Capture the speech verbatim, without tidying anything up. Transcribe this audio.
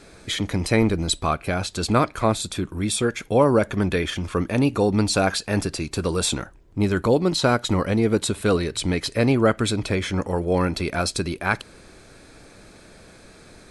Information contained in this podcast does not constitute research or a recommendation from any Goldman Sachs entity to the listener. Neither Goldman Sachs nor any of its affiliates makes any representation or warranty as to the accuracy